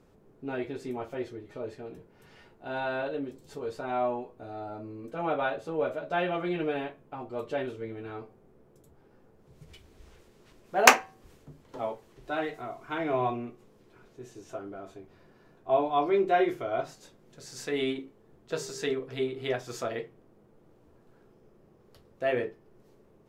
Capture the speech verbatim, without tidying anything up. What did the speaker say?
No, you can see my face really close, can't you? Uh, let me sort this out. Um, don't worry about it. It's all worth it. Dave, I'll ring in a minute. Oh God, James is ringing me now. Better? Oh, Dave. Oh, hang on. This is so embarrassing. I'll, I'll ring Dave first, just to see, just to see what he he has to say. David.